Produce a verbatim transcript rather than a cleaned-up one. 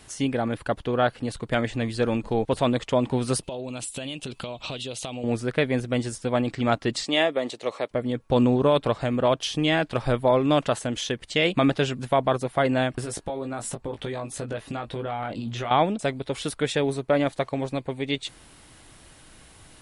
C, gramy w kapturach, nie skupiamy się na wizerunku poconych członków zespołu na scenie, tylko chodzi o samą muzykę, więc będzie zdecydowanie klimatycznie, będzie trochę pewnie ponuro, trochę mrocznie, trochę wolno, czasem szybciej. Mamy też dwa bardzo fajne zespoły nas supportujące, Death Natura i Drown. Jakby to wszystko się uzupełnia w taką, można powiedzieć,